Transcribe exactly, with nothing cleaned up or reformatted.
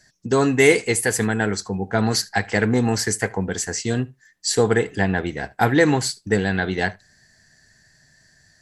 donde esta semana los convocamos a que armemos esta conversación sobre la Navidad. Hablemos de la Navidad.